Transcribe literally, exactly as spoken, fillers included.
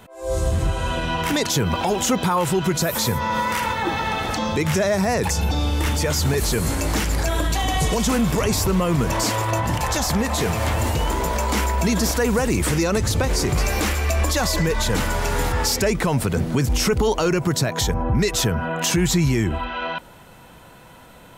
Mitcham Ultra Powerful Protection. Big day ahead. Just Mitcham. Want to embrace the moment? Just Mitcham. Need to stay ready for the unexpected? Just Mitcham. Stay confident with triple odour protection. Mitcham, true to you.